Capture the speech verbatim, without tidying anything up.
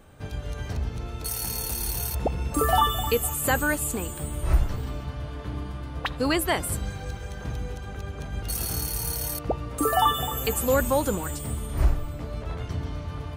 It's Severus Snape. Who is this? It's Lord Voldemort.